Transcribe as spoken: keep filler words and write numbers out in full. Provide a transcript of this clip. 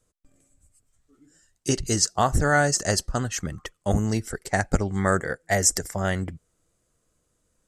It is authorized as punishment only for capital murder as defined